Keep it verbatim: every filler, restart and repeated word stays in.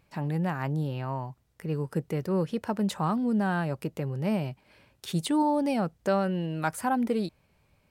장르는 아니에요. 그리고 그때도 힙합은 저항 문화였기 때문에 기존의 어떤 막 사람들이